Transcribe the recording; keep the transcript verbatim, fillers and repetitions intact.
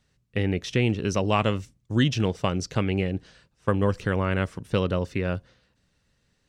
in exchange is a lot of regional funds coming in from North Carolina, from Philadelphia.